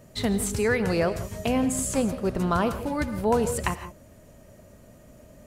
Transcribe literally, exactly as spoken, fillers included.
steering wheel, and sync with my Ford voice act.